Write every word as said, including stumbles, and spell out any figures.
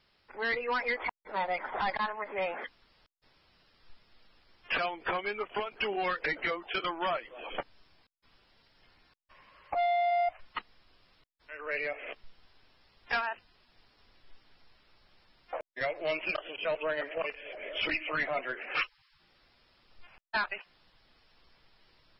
Where do you want your test medics? I got them with me. Tell them come in the front door and go to the right. Radio. Go ahead. We got one citizen sheltering in place, Suite three hundred. Copy.